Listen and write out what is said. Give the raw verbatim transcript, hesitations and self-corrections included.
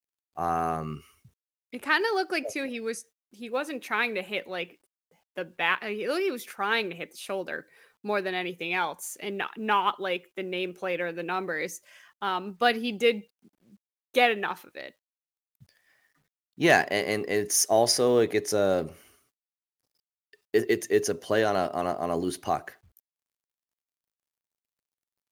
Um, it kind of looked like too he was he wasn't trying to hit like the back. He, he was trying to hit the shoulder more than anything else, and not not like the nameplate or the numbers. Um, but he did get enough of it. Yeah, and, and it's also like it's a it, it's it's a play on a on a on a loose puck.